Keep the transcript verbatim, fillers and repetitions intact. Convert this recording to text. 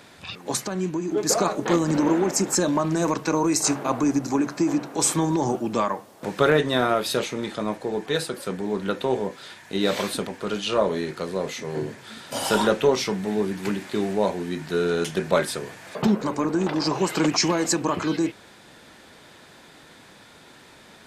Останні бої у Пісках, упевнені добровольці, це маневр терористів, аби відволікти від основного удару. Попередня вся шуміха навколо Пісок – це було для того, і я про це попереджав і казав, що це для того, щоб було відволікти увагу від Дебальцева. Тут на передовій дуже гостро відчувається брак людей.